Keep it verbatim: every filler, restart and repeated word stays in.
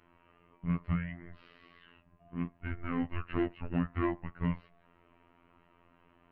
the things, and now their jobs are wiped out because